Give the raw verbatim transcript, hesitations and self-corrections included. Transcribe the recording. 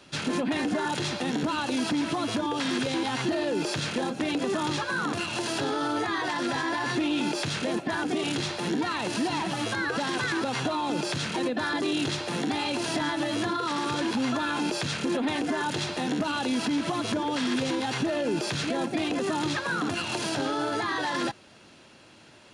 Put your hands up and party people join. Yeah, two, your fingers on. Come on. Oh la la la la beat. Let's dancing like let's that's the flow. Everybody make some noise. One, put your hands up and party people join. Yeah, two, your fingers on. Come on. Oh la la la.